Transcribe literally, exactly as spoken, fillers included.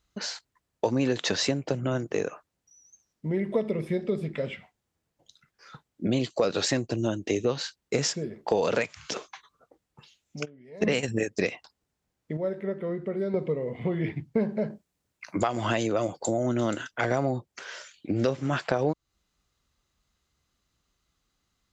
¿O mil ochocientos noventa y dos? mil cuatrocientos y cacho. mil cuatrocientos noventa y dos es sí. Correcto. Muy bien. tres de tres. Igual creo que voy perdiendo, pero muy bien. Vamos ahí, vamos, como uno, una. Hagamos dos más cada uno.